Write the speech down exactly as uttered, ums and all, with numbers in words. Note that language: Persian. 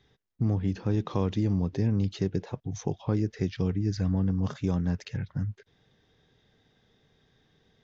محیطهای کاری مدرنی که به توافقهای تجاری زمان ما خیانت کردند.